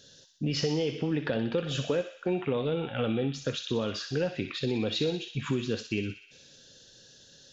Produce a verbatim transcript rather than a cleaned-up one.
Dissenyar i publicar entorns web que incloguen elements textuals, gràfics, animacions i fulls d'estil.